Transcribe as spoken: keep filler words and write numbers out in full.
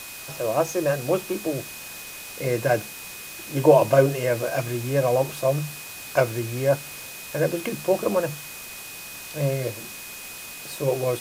So I say, man, most people uh, did. You got a bounty every, every year, a lump sum every year, and it was good pocket money. Uh, so it was.